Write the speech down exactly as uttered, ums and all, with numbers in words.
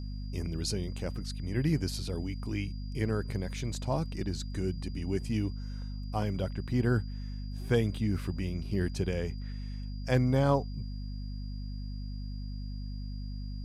in the Resilient Catholics community. This is our weekly Inner Connections Talk. It is good to be with you. I am Doctor Peter. Thank you for being here today. And now,